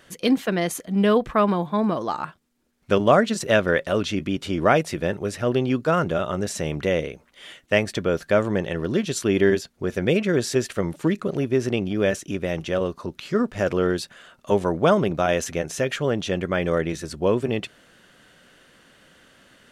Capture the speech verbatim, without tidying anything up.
infamous no promo homo law. The largest ever L G B T rights event was held in Uganda on the same day. Thanks to both government and religious leaders, with a major assist from frequently visiting U S evangelical cure peddlers, overwhelming bias against sexual and gender minorities is woven into